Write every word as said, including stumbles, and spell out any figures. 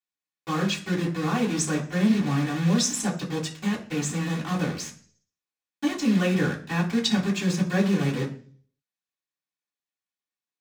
Large fruited varieties like Brandywine are more susceptible to cat facing than others. Planting later, after temperatures have regulated,